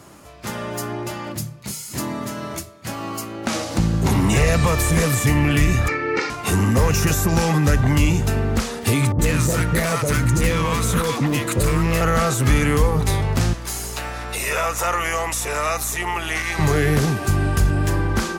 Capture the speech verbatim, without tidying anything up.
Небо цвет земли, и ночи словно дни, и где закат, и где восход никто не разберет. И оторвемся от земли мы.